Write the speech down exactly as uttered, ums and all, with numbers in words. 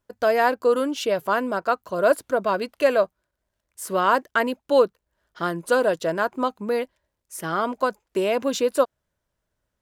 तयार करून शॅफान म्हाका खरोच प्रभावीत केलो. स्वाद आनी पोत हांचो रचनात्मक मेळ सामको ते भशेचो.